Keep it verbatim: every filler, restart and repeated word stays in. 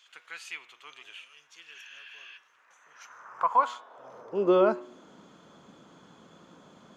Ты красиво тут выглядишь. Интересно, похож? Ну да.